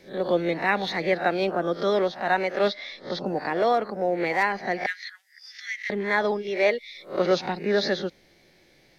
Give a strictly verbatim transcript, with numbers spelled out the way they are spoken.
lo comentábamos ayer también, cuando todos los parámetros, pues como calor, como humedad, alcanzan un punto determinado, un nivel, pues los partidos se suspenden.